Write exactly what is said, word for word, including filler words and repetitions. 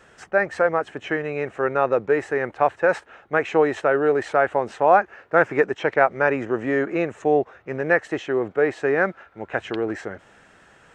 Thanks so much for tuning in for another B C M Tough Test. Make sure you stay really safe on site. Don't forget to check out Matty's review in full in the next issue of B C M, and we'll catch you really soon.